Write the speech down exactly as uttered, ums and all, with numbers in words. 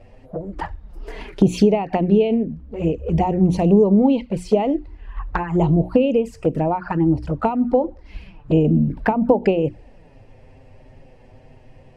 junta. Quisiera también eh, dar un saludo muy especial a las mujeres que trabajan en nuestro campo, eh, campo que